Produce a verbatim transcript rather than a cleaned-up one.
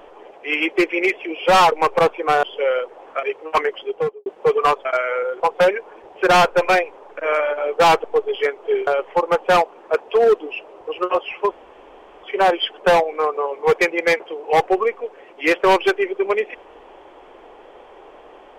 e, e teve início já uma próxima uh, económicos de todo, todo o nosso uh, Conselho. Será também uh, dado depois a gente uh, formação a todos os nossos funcionários que estão no, no, no atendimento ao público, e este é o objetivo do município.